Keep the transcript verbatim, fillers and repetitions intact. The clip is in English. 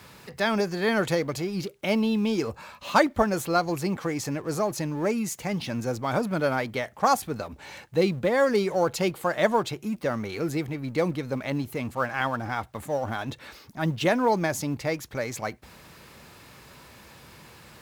Down at the dinner table to eat any meal. Hyperness levels increase and it results in raised tensions as my husband and I get cross with them. They barely or take forever to eat their meals, even if you don't give them anything for an hour and a half beforehand. And general messing takes place like